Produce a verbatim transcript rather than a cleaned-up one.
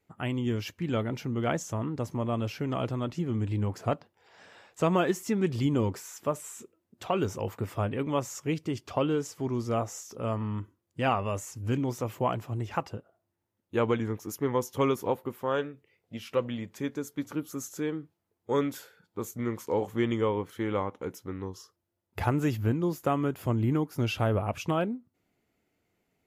einige Spieler ganz schön begeistern, dass man da eine schöne Alternative mit Linux hat. Sag mal, ist dir mit Linux was Tolles aufgefallen? Irgendwas richtig Tolles, wo du sagst, ähm, ja, was Windows davor einfach nicht hatte? Ja, bei Linux ist mir was Tolles aufgefallen. Die Stabilität des Betriebssystems und dass Linux auch weniger Fehler hat als Windows. Kann sich Windows damit von Linux eine Scheibe abschneiden?